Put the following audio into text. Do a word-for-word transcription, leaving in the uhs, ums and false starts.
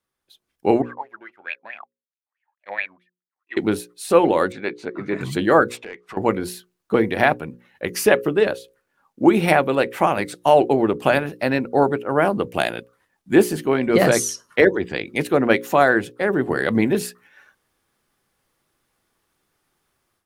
Well, we're going to do that now. And it was so large that it's a, it's a yardstick for what is going to happen, except for this. We have electronics all over the planet and in orbit around the planet. This is going to affect yes. everything. It's going to make fires everywhere. I mean, this